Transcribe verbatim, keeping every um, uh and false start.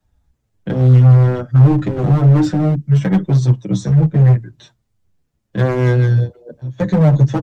آه، إحنا ممكن نقول مثلا، مش فاكر بالظبط بس إحنا ممكن نهبط. آه، فاكر أنا كنت